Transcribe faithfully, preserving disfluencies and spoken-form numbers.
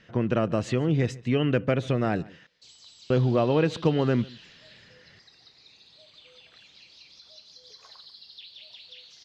contratación y gestión de personal, de jugadores como de